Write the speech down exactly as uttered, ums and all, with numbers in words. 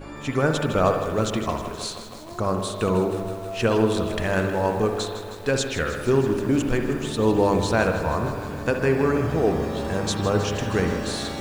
She glanced about the rusty office. Gaunt stove, shelves of tan law books, desk chair filled with newspapers so long sat upon that they were in holes and smudged to grayness.